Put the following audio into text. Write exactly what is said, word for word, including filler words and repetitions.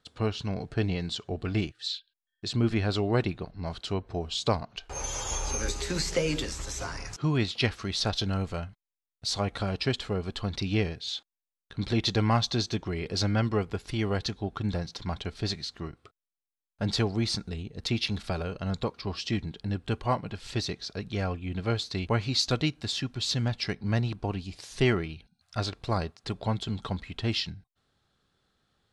personal opinions or beliefs. This movie has already gotten off to a poor start. So there's two stages to science. Who is Jeffrey Satanova? A psychiatrist for over twenty years. Completed a master's degree as a member of the Theoretical Condensed Matter Physics group. Until recently, a teaching fellow and a doctoral student in the Department of Physics at Yale University, where he studied the supersymmetric many-body theory as applied to quantum computation.